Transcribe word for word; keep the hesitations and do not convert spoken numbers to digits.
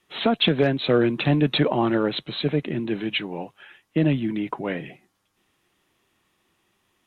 Such events are intended to honor a specific individual in a unique way.